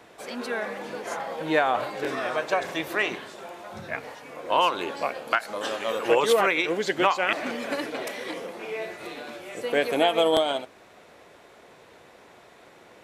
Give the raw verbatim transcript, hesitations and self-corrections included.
In Germany. So. Yeah. yeah, but just be free. Yeah. Only. But, but no, no, no, it was free. It was a good no. sound. Let's bet another one.